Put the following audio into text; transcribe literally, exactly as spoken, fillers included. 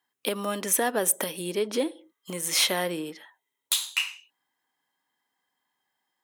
Emondi zaaba zitahiire gye nizisharira.